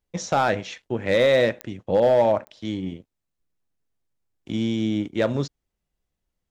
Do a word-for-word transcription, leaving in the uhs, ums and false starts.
mensagens, tipo rap, rock e, e a música